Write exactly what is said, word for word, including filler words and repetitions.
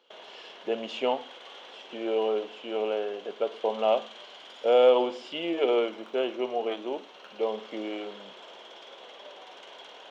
d'émissions sur, sur les, les plateformes là. Euh, aussi, euh, je fais jouer mon réseau. Donc, euh,